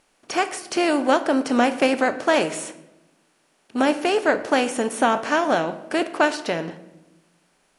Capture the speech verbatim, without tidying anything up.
Text two. Welcome to my favorite place. My favorite place in Sao Paulo? Good question.